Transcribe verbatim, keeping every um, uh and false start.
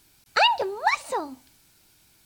I'm the muscle.